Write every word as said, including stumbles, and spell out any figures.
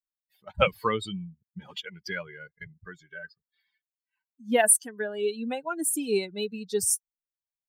uh, frozen male genitalia in Percy Jackson. Yes, Kimberly, you may want to see it. Maybe just